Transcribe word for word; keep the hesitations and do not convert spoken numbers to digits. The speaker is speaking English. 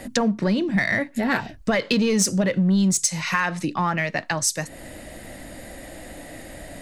don't blame her. Yeah. But it is what it means to have the honor that Elspeth